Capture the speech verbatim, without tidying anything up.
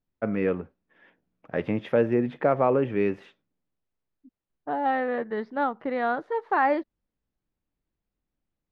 camelo. A gente fazia ele de cavalo às vezes. Ai, meu Deus. Não, criança faz.